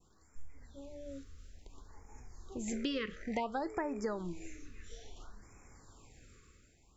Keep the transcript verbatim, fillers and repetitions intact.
сбер давай пойдем